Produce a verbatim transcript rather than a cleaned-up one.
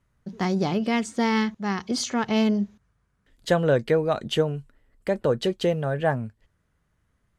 tại dải Gaza và Israel. Trong lời kêu gọi chung, các tổ chức trên nói rằng